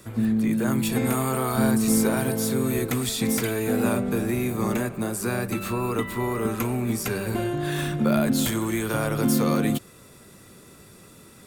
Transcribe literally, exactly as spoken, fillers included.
دیدم که ناراحتی سرت توی گوشیته، یه لب به لیوانت نزدی پر پر رو میزه، بعد جوری غرق تاریک